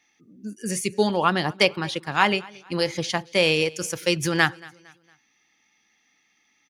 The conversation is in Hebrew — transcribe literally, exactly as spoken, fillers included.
זה סיפור נורא מרתק מה שקרה לי, עם רכישת תוספי תזונה.